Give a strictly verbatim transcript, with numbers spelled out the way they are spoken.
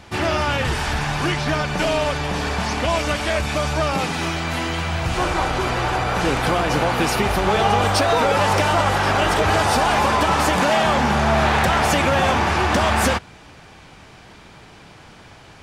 Try! Richard Dawn scores again for France! The cries of off his feet from Wales on a chip through and it's Gallagher and it's going to be a try for Darcy Graham! Darcy Graham! Dodson!